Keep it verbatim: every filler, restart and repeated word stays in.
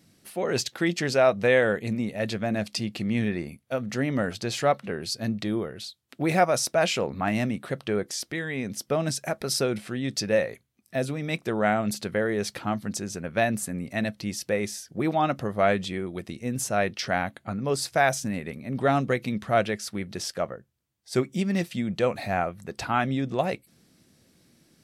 Forest creatures out there in the Edge of N F T community of dreamers, disruptors, and doers. We have a special Miami Crypto Experience bonus episode for you today. As we make the rounds to various conferences and events in the N F T space, we want to provide you with the inside track on the most fascinating and groundbreaking projects we've discovered. So even if you don't have the time you'd like,